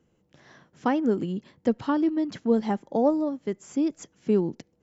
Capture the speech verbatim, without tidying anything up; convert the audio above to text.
finally the Parliament will have all of its seats filled